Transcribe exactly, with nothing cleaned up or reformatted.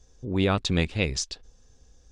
We ought to make haste.